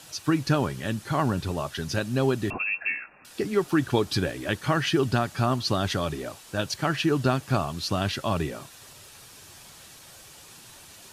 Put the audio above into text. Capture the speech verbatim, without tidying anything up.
Free towing and car rental options at no addition. Get your free quote today at carshield.com slash audio. That's carshield.com slash audio.